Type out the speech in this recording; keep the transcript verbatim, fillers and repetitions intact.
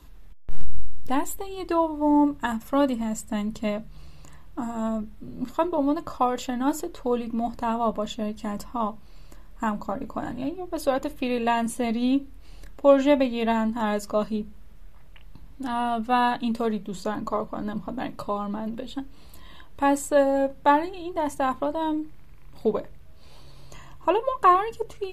دسته دوم افرادی هستن که میخوان به عنوان کارشناس تولید محتوا با شرکت ها همکاری کنن، یعنی به صورت فریلنسری پروژه بگیرن هر از گاهی و اینطوری دوست دارن کار کنن، نمیخوان برای کارمند بشن. پس برای این دسته افراد هم خوبه. حالا ما قراره که توی